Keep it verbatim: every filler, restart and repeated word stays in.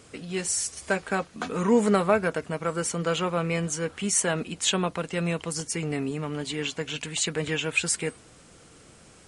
Jest taka równowaga tak naprawdę sondażowa między PiS-em i trzema partiami opozycyjnymi. Mam nadzieję, że tak rzeczywiście będzie, że wszystkie